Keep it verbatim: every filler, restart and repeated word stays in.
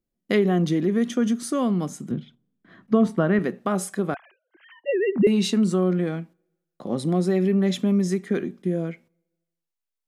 Eğlenceli ve çocuksu olmasıdır. Dostlar, evet, baskı var. Evet, değişim zorluyor. Kozmos evrimleşmemizi körüklüyor.